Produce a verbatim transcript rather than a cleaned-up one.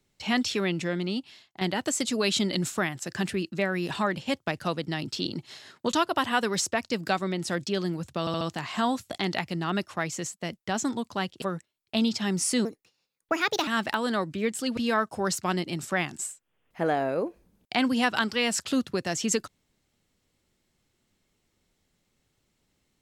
and here in Germany, and at the situation in France, a country very hard hit by covid nineteen. We'll talk about how the respective governments are dealing with both a health and economic crisis that doesn't look like for anytime soon. We're happy to have Eleanor Beardsley, P R correspondent in France. Hello. And we have Andreas Kluth with us. He's a